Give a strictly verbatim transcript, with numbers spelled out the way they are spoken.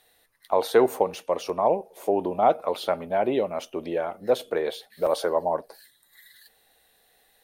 El seu fons personal fou donat al seminari on estudià després de la seva mort.